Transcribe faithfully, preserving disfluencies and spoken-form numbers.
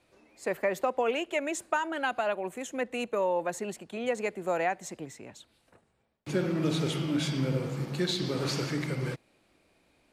Σε ευχαριστώ πολύ και εμείς πάμε να παρακολουθήσουμε τι είπε ο Βασίλης Κικίλιας για τη δωρεά της Εκκλησίας. Θέλουμε να σας πούμε σήμερα ότι και συμπαρασταθήκαμε